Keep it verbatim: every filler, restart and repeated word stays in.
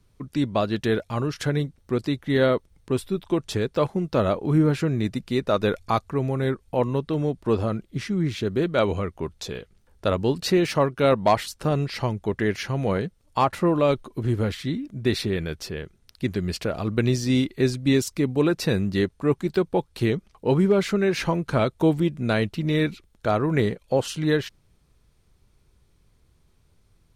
বাজেটের আনুষ্ঠানিক প্রতিক্রিয়া প্রস্তুত করছে তখন তারা অভিবাসন নীতিকে তাদের আক্রমণের অন্যতম প্রধান ইস্যু হিসেবে ব্যবহার করছে। তারা বলছে সরকার বাসস্থান সংকটের সময় আঠারো লাখ অভিবাসী দেশে এনেছে, কিন্তু মিস্টার আলবেনিজি এসবিএসকে বলেছেন যে প্রকৃতপক্ষে অভিবাসনের সংখ্যা কোভিড নাইন্টিনের কারণে অস্ট্রেলিয়ার